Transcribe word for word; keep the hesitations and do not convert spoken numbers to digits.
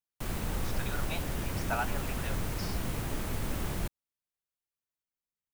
Posteriorment instal·laren el LibreOffice.